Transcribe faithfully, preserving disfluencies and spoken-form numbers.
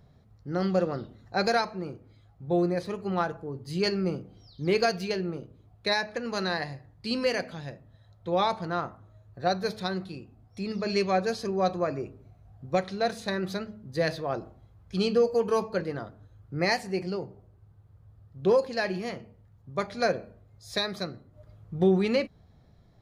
Number one, अगर आपने भुवनेश्वर कुमार को जीएल में, मेगा जीएल में कैप्टन बनाया है, टीम में रखा है, तो आप ना राजस्थान की तीन बल्लेबाज शुरुआत वाले बटलर, सैमसन, जायसवाल, किन्हीं दो को ड्रॉप कर देना। मैच देख लो, दो खिलाड़ी हैं, बटलर, सैमसन। भुवी ने